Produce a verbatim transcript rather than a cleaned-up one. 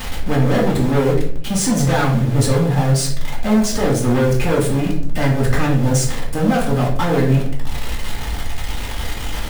When ready to work, he sits down in his own house and studies the word carefully and with kindness, the method of irony